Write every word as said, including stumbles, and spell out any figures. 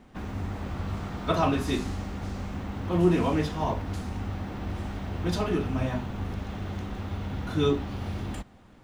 ก็ทำเลยสิก็รู้เดี๋ยวว่าไม่ชอบไม่ชอบจะอยู่ทำไมอ่ะคือ